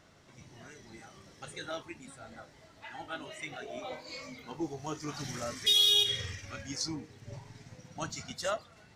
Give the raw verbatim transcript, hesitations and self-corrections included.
Parce que ça a pris du sang. On va nous faire ici. On va beaucoup moins trop tout le monde. Bisous. Moi Chikicha.